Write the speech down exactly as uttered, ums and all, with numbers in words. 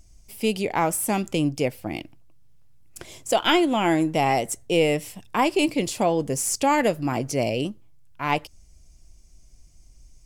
figure out something different. So I learned that if I can control the start of my day, I can